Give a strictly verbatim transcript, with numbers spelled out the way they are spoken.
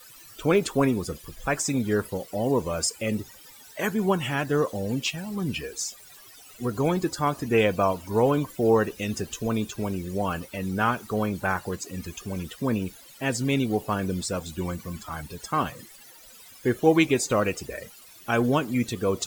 twenty twenty was a perplexing year for all of us, and everyone had their own challenges. We're going to talk today about growing forward into twenty twenty-one and not going backwards into twenty twenty, as many will find themselves doing from time to time. Before we get started today, I want you to go to